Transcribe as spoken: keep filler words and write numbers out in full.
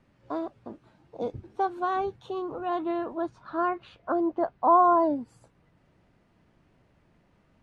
Uh, the Viking rudder was harsh on the oars.